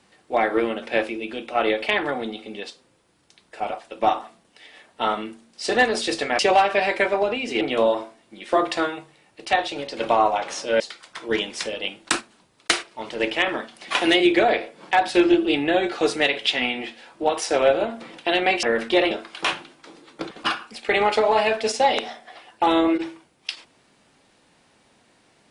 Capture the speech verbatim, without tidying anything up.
Why ruin a perfectly good Patio camera when you can just cut off the bar? Um, so then it's just a matter of your life a heck of a lot easier. Your new frog tongue, attaching it to the bar like so, reinserting onto the camera. And there you go. Absolutely no cosmetic change whatsoever, and it makes sure of getting it. That's pretty much all I have to say. Um,